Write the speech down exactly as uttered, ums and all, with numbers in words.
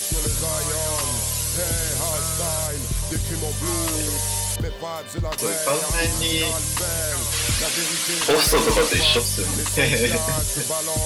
Sur les Zion, hey, hostile, décris mon blues, mes vibes et la veille, la vérité, oh, ça va pas des chances.